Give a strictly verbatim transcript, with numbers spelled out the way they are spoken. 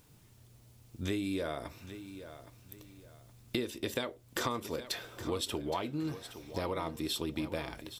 The, uh, the, uh, the uh, if, if that conflict was to widen, that would obviously be bad.